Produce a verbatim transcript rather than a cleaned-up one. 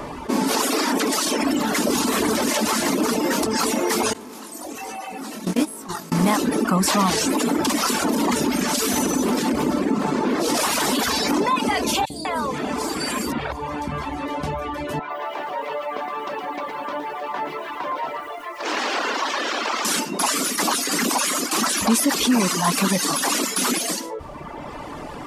This one never goes wrong. Mega kill! Disappeared like a ripple.